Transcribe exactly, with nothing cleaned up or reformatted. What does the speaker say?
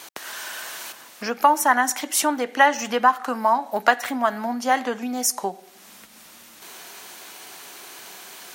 Je pense à l'inscription des plages du débarquement au patrimoine mondial de l'UNESCO.